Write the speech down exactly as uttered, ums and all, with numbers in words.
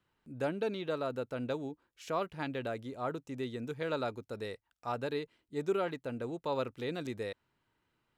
ದಂಡ ನೀಡಲಾದ ತಂಡವು ಶಾರ್ಟ್ ಹ್ಯಾಂಡೆಡ್ ಆಗಿ ಆಡುತ್ತಿದೆ ಎಂದು ಹೇಳಲಾಗುತ್ತದೆ, ಆದರೆ ಎದುರಾಳಿ ತಂಡವು ಪವರ್ ಪ್ಲೇನಲ್ಲಿದೆ.